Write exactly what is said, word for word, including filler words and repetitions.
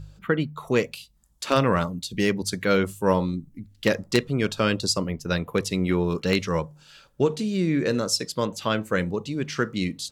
pretty quick turnaround to be able to go from get dipping your toe into something to then quitting your day job. What do you, in that six month time frame, what do you attribute